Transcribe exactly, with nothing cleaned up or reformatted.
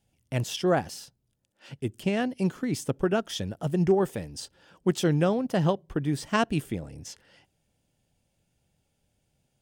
and stress. It can increase the production of endorphins, which are known to help produce happy feelings